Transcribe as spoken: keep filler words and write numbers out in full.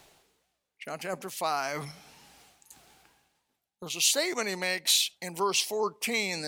John chapter five. There's a statement he makes in verse fourteen